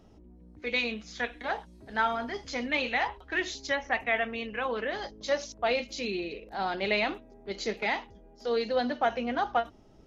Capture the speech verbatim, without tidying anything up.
FIDE instructor. நான் வந்து சென்னையில கிறிஸ் செஸ் அகாடமின்ற ஒரு செஸ் பயிற்சி நிலையம் வச்சிருக்கேன். ஸோ இது வந்து பாத்தீங்கன்னா